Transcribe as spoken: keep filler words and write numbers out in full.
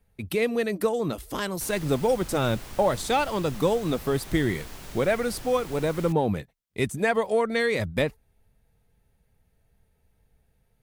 a game-winning goal in the final seconds of overtime, or a shot on the goal in the first period. Whatever the sport, whatever the moment, it's never ordinary at Bet.